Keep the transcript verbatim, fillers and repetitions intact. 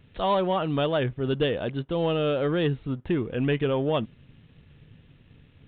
That's all I want in my life for the day. I just don't want to erase the two and make it a one.